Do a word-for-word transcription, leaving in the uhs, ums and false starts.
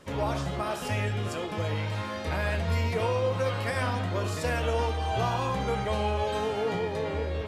Washed my sins away, and the old account was settled long ago.